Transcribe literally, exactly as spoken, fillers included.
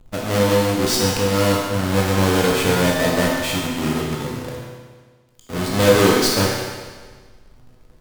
I was thinking, oh, I never know what I should have that back to shoot you. It was never expected.